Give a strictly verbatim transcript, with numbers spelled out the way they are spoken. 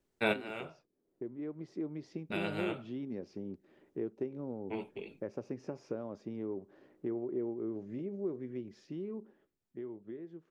Aham, Eu, me- eu, me, eu me sinto um aham. Nardini, assim. Eu tenho Uhum. essa sensação, assim. Eu, eu, eu, eu vivo, eu vivencio, eu vejo